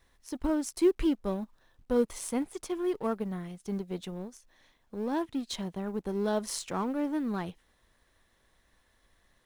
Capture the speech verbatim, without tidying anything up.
Suppose two people, both sensitively organized individuals, loved each other with a love stronger than life.